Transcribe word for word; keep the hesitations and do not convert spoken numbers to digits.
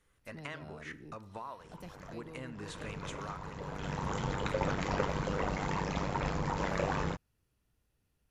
An ambush, a volley, would end this famous rocket.